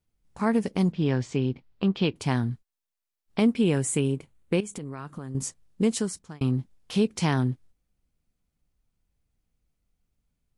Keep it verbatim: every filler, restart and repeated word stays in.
Part of N P O Seed, in Cape Town. N P O Seed, based in Rocklands, Mitchell's Plain, Cape Town.